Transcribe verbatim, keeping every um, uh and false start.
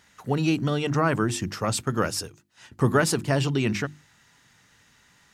twenty-eight million drivers who trust Progressive. Progressive Casualty Insurance.